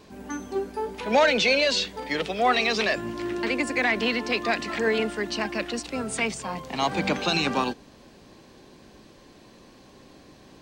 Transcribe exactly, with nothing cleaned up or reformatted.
Good morning, genius. Beautiful morning, isn't it? I think it's a good idea to take Doctor Curry in for a checkup, just to be on the safe side. And I'll pick up plenty of bottles.